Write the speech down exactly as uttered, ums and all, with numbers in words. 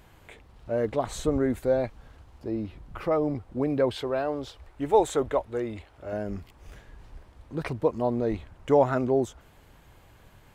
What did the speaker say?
uh, glass sunroof there, the chrome window surrounds. You've also got the um, little button on the door handles.